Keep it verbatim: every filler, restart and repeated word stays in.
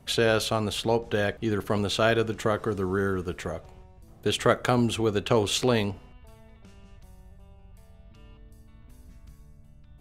access on the slope deck, either from the side of the truck or the rear of the truck. This truck comes with a tow sling.